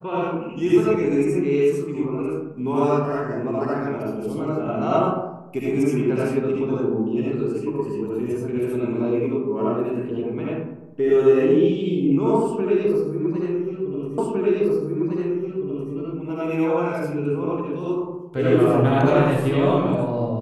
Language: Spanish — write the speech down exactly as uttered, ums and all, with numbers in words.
Ajá, y eso es lo que dicen que esos tiburones no atacan, no atacan a las personas para nada, que tienes que evitar cierto tipo de movimientos, así, porque si pues piensas que eres un animal herido, probablemente te quieran comer. Pero de ahí, no, súper bien, estuvimos allá en el no, súper bien, estuvimos allá en el una media hora haciendo el desborde y todo. Pero Pero, ¿una guarnición o...?